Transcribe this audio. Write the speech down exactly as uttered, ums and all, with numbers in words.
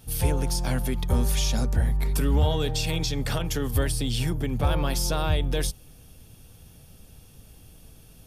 Felix Arvid Ulf Schellberg. Through all the change and controversy, you've been by my side. There's